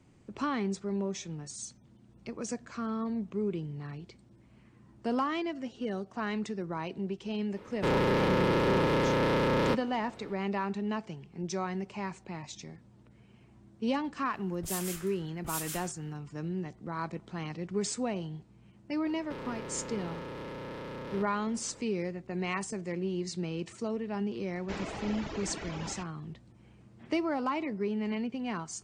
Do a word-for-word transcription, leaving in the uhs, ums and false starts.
The pines were motionless. It was a calm, brooding night. The line of the hill climbed to the right and became the cliff of the village. To the left, it ran down to nothing and joined the calf pasture. The young cottonwoods on the green, about a dozen of them that Rob had planted, were swaying. They were never quite still. The round sphere that the mass of their leaves made floated on the air with a faint whispering sound. They were a lighter green than anything else,